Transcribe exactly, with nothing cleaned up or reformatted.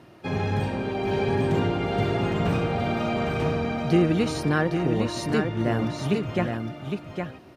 Du lyssnar du på lyssnar Stulen Lycka. Lycka.